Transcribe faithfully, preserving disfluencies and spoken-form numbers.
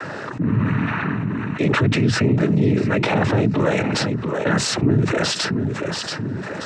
Introducing the new McAfee blend, our smoothest, smoothest, smoothest.